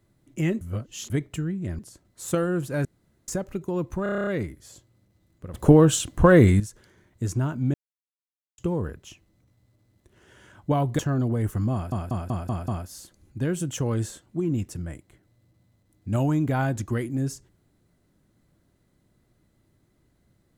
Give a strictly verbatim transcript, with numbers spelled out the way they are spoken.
in victory and serves as receptacle of praise. But of course, praise is not meant for storage. While God turns away from us, us, us, us, there's a choice we need to make. Knowing God's greatness